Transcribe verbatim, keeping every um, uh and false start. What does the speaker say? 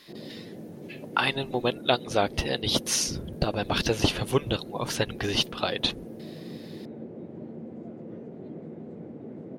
Einen Moment lang sagte er nichts, dabei machte sich Verwunderung auf seinem Gesicht breit.